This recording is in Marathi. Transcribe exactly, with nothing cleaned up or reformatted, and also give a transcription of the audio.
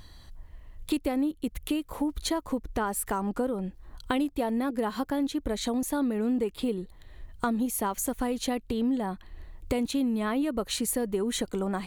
की त्यांनी इतके खूपच्या खूप तास काम करून आणि त्यांना ग्राहकांची प्रशंसा मिळून देखील आम्ही साफसफाईच्या टीमला त्यांची न्याय्य बक्षिसं देऊ शकलो नाही.